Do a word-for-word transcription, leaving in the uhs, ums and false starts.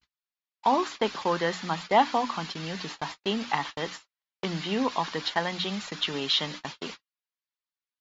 All stakeholders must therefore continue to sustain efforts in view of the challenging situation ahead.